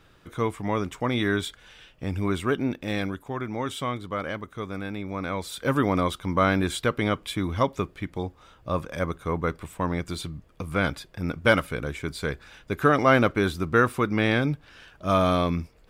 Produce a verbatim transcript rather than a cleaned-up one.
Abaco for more than twenty years, and who has written and recorded more songs about Abaco than anyone else, everyone else combined, is stepping up to help the people of Abaco by performing at this event, and benefit, I should say. The current lineup is The Barefoot Man, um,